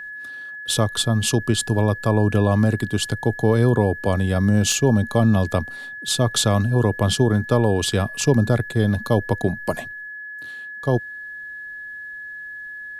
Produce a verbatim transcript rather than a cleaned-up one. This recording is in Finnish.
Saksan supistuvalla taloudella on merkitystä koko Euroopan ja myös Suomen kannalta. Saksa on Euroopan suurin talous ja Suomen tärkein kauppakumppani. Kaup-